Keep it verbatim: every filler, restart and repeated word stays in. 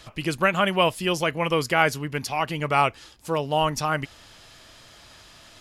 because Brent Honeywell feels like one of those guys that we've been talking about for a long time.